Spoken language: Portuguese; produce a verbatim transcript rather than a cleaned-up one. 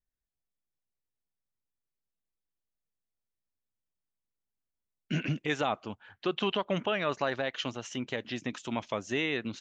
Exato. Tu, tu, tu acompanha os live actions assim que a Disney costuma fazer? Não